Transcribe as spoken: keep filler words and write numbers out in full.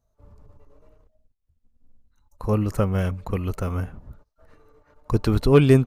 كله تمام، كله تمام. كنت بتقول لي